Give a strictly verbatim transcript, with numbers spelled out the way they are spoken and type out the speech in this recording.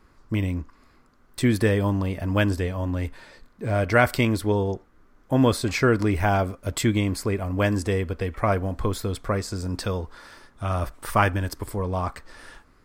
meaning Tuesday only and Wednesday only. Uh, DraftKings will almost assuredly have a two-game slate on Wednesday, but they probably won't post those prices until uh, five minutes before lock.